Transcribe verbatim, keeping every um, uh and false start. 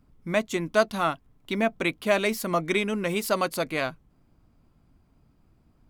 ਮੈਂ ਚਿੰਤਤ ਹਾਂ ਕਿ ਮੈਂ ਪ੍ਰੀਖਿਆ ਲਈ ਸਮੱਗਰੀ ਨੂੰ ਨਹੀਂ ਸਮਝ ਸਕਿਆ।